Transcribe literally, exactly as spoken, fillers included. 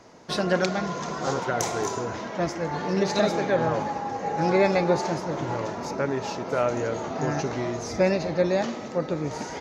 Gentlemen, I'm a translator. Translator. English translator? No. Hungarian language translator? No. Spanish, Italian, Portuguese. Uh, Spanish, Italian, Portuguese.